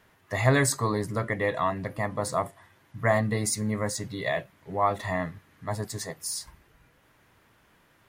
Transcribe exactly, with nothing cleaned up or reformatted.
The Heller School is located on the campus of Brandeis University at Waltham, Massachusetts.